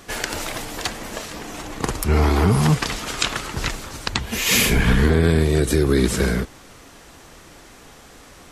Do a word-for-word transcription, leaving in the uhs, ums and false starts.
No. Je dívejte.